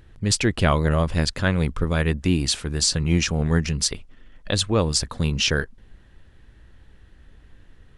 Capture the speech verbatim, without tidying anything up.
Mister Kalganov has kindly provided these for this unusual emergency, as well as a clean shirt.